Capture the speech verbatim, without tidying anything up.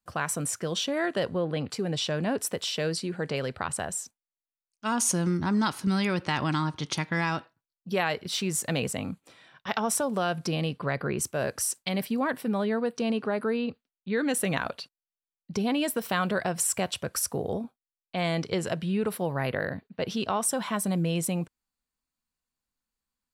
class on Skillshare that we'll link to in the show notes that shows you her daily process. Awesome. I'm not familiar with that one. I'll have to check her out. Yeah, she's amazing. I also love Danny Gregory's books. And if you aren't familiar with Danny Gregory, you're missing out. Danny is the founder of Sketchbook School and is a beautiful writer, but he also has an amazing